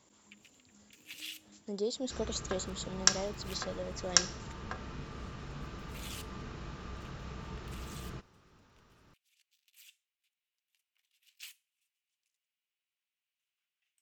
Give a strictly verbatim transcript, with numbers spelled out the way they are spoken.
надеюсь мы скоро встретимся мне нравится беседовать с вами